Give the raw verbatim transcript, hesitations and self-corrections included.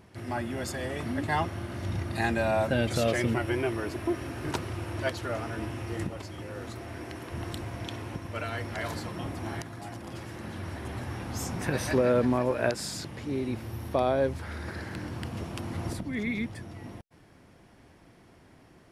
My U S A account and uh, That's just awesome. Changed my V I N numbers. Extra one hundred eighty bucks a year or something. But I, I also loved my, my Tesla Model S P eighty-five. Sweet.